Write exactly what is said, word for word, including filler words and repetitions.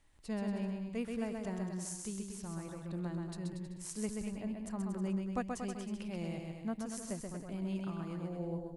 Turning, they fled down the steep side of the mountain, slipping and tumbling, but taking care not to step on any iron ore.